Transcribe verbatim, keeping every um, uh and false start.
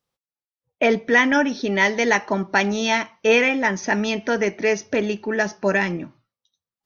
El plan original de la compañía era el lanzamiento de tres películas por año.